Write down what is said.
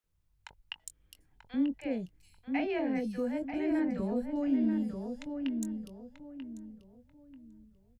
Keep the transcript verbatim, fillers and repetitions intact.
Nke eye hedo hegblẽ na dɔwɔƒewo yi.